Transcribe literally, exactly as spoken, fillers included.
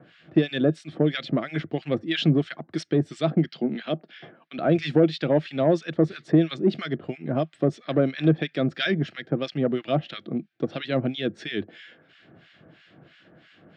Hier in der letzten Folge hatte ich mal angesprochen, was ihr schon so für abgespacede Sachen getrunken habt. Und eigentlich wollte ich darauf hinaus etwas erzählen, was ich mal getrunken habe, was aber im Endeffekt ganz geil geschmeckt hat, was mich aber überrascht hat. Und das habe ich einfach nie erzählt.